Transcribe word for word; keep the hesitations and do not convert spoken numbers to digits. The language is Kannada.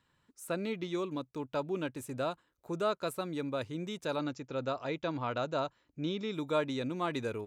ಸನ್ನಿ ಡಿಯೋಲ್ ಮತ್ತು ಟಬು ನಟಿಸಿದ ಖುದಾ ಕಸಮ್ ಎಂಬ ಹಿಂದಿ ಚಲನಚಿತ್ರದ ಐಟಂ ಹಾಡಾದ ನೀಲಿ ಲುಗಾಡಿಯನ್ನು ಮಾಡಿದರು.